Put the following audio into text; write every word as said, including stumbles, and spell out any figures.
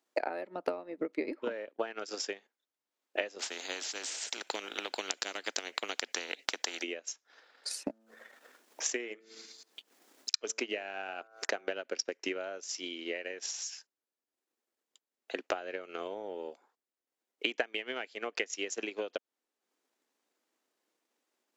haber matado a mi propio hijo. Bueno, eso sí. Eso sí, es, es con, lo, con la cara que también con la que te, que te irías. Sí. Sí. Es que ya cambia la perspectiva si eres el padre o no. O... Y también me imagino que si es el hijo de otra